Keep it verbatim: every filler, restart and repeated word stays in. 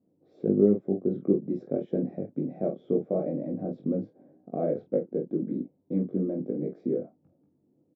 Several focus group discussions have been held so far and enhancements are expected to be implemented next year.